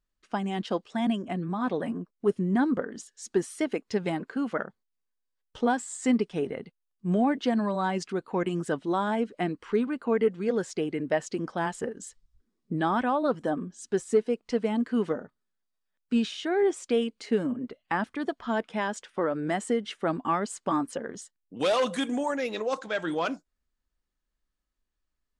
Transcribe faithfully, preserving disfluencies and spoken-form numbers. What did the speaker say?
financial planning and modeling with numbers specific to Vancouver, plus syndicated, more generalized recordings of live and pre-recorded real estate investing classes, not all of them specific to Vancouver. Be sure to stay tuned after the podcast for a message from our sponsors. Well, good morning and welcome, everyone.